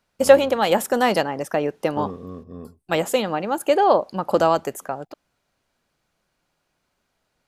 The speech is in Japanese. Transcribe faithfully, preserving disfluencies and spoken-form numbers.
化粧品ってまあ安くないじゃないですか、言ってうも。んうんうん。まあ安いのもありますけど、まあこだわって使うと。